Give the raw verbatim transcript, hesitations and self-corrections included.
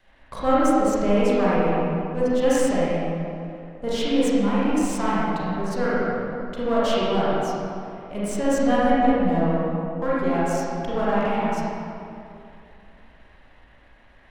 Close this day's writing with just saying that she is mighty silent and reserved to what she was, and says nothing but no or yes to what I ask.